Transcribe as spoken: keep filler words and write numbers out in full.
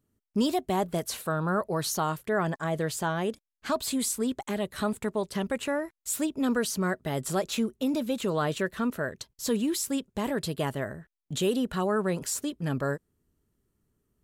Need a bed that's firmer or softer on either side? Helps you sleep at a comfortable temperature? Sleep Number Smart Beds let you individualize your comfort, so you sleep better together. J D Power ranks Sleep Number